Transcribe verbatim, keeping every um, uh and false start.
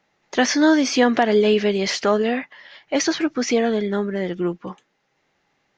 Tras una audición para Leiber y Stoller, estos propusieron el nombre del grupo.